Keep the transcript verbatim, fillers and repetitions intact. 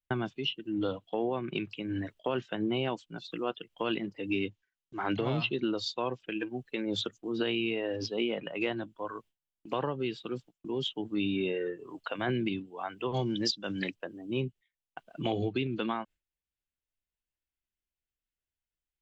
ما فيش القوة، يمكن القوة الفنية وفي نفس الوقت القوة الإنتاجية. ما عندهمش اه إلا الصرف اللي ممكن يصرفوه زي زي الأجانب بره. بره بيصرفوا فلوس وبي... وكمان بيبقوا عندهم نسبة من الفنانين موهوبين بمعنى